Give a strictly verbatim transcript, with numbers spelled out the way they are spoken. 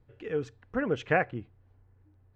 it was pretty much khaki.